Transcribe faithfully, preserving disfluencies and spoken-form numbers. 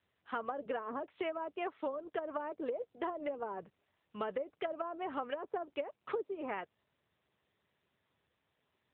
हमर ग्राहक सेवा के फोन करबाक लेल धन्यवाद। मदद करबा में हमरा सबके खुशी हैत।